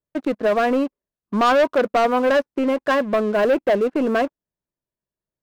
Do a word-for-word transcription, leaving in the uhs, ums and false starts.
चित्रवाणी माळो करपा वांगडाच तिणें कांय बंगाली टेलिफिल्मांय